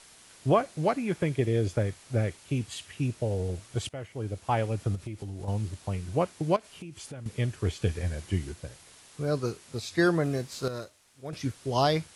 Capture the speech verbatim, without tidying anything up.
What what do you think it is that, that keeps people, especially the pilots and the people who own the plane, what what keeps them interested in it, do you think? Well, the, the steerman, it's uh, once you fly,